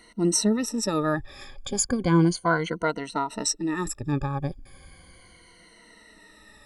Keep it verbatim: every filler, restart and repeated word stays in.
When service is over, just go down as far as your brother's office and ask him about it.